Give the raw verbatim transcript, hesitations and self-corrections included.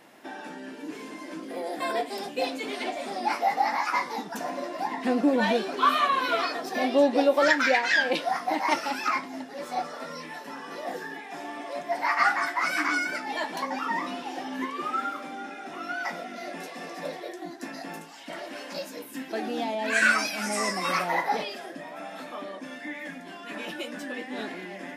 Nanggugulo. Nanggugulo ko lang biyaka eh. Pag niyayayan mo, umuwi, magagalit yan. Oo. Nag-i-enjoy na.